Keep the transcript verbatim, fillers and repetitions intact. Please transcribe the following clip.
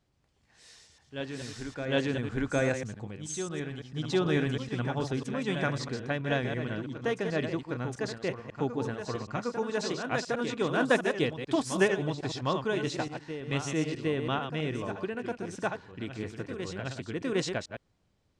ラジオネーム古川ラジオネーム古川休め込め日曜の夜に日曜の夜に聞く生放送いつも以上に楽しくタイムラインを読むなど一体感がありどこか懐かしくて高校生の頃の感覚を思い出し明日の授業なんだっけと素で思ってしまうくらいでした。メッセージテーマメールは送れなかったですがリクエスト曲を流してくれて嬉しかった。